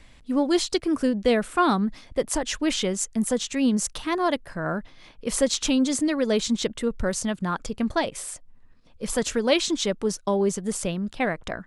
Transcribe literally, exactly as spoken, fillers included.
You will wish to conclude therefrom that such wishes and such dreams cannot occur if such changes in the relationship to a person have not taken place, if such relationship was always of the same character.